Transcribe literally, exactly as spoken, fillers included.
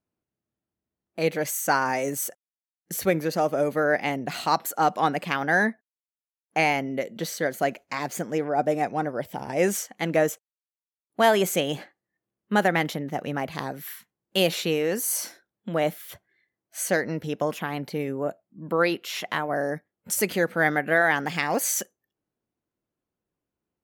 Aedra sighs, swings herself over, and hops up on the counter and just starts, like, absently rubbing at one of her thighs and goes, well, you see, Mother mentioned that we might have issues with certain people trying to breach our secure perimeter around the house.